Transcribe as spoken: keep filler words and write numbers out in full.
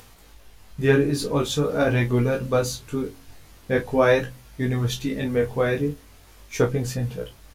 There is also a regular bus to Macquarie University and Macquarie Shopping Centre.